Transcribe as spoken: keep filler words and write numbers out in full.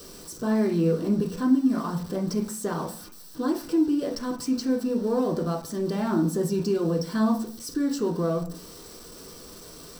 inspire you in becoming your authentic self. Life can be a topsy-turvy world of ups and downs as you deal with health, spiritual growth,